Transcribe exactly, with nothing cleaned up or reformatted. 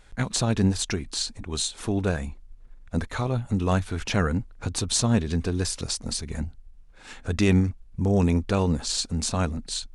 Outside in the streets it was full day, and the colour and life of Charon had subsided into listlessness again, a dim, morning dullness and silence,